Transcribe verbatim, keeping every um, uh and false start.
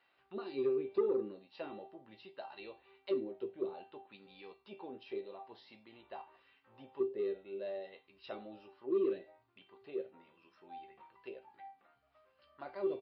ma il ritorno, diciamo, pubblicitario è molto più alto, quindi io ti concedo la possibilità di poterle, diciamo, usufruire, di poterne usufruire, di poterne. Ma a causa